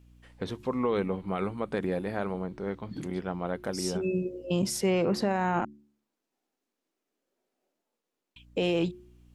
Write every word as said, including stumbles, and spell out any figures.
Eso es por lo de los malos materiales al momento de construir, la mala calidad. Sí, sí, o sea, eh,